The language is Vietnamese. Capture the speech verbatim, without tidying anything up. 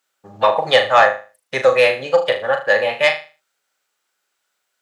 một góc nhìn thôi, khi tôi nghe với góc nhìn của nó sẽ nghe khác.